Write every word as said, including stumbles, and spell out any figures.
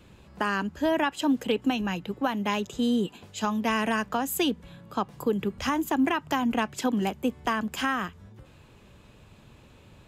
ตามเพื่อรับชมคลิปใหม่ๆทุกวันได้ที่ช่องดารากอสซิปขอบคุณทุกท่านสำหรับการรับชมและติดตามค่ะ